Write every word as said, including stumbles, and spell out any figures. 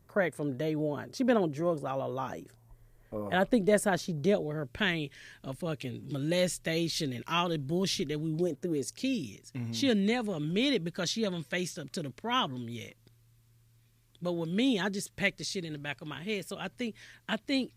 crack from day one. She been on drugs all her life. Uh, and I think that's how she dealt with her pain of fucking molestation and all the bullshit that we went through as kids. Mm-hmm. She'll never admit it because she haven't faced up to the problem yet. But with me, I just packed the shit in the back of my head. So I think I think